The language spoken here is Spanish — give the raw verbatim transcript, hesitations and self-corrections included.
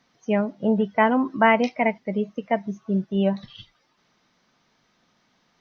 indicaron varias características distintivas.